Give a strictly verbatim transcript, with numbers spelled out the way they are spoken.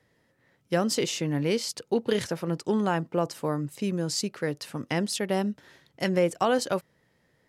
Jansen is journalist, oprichter van het online platform Female Secret from Amsterdam en weet alles over